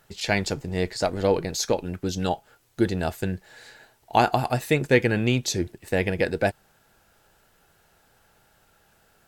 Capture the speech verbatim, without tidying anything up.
change something here, because that result against Scotland was not good enough, and I, I think they're going to need to if they're going to get the best.